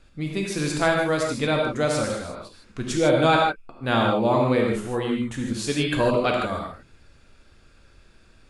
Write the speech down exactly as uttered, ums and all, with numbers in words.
Methinks it is time for us to get up and dress ourselves, but you have not now a long way before you to the city called Utgard.